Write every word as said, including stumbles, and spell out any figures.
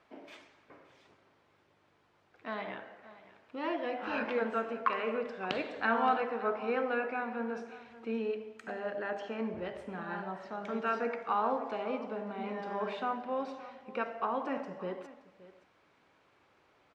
Ah ja. Ja, ruikt ah, ik vind dat die keigoed ruikt. En wat ik er ook heel leuk aan vind is, die uh, laat geen wit na. Ja, want dat heb ik altijd bij mijn ja. droogshampoos. Ik heb altijd wit.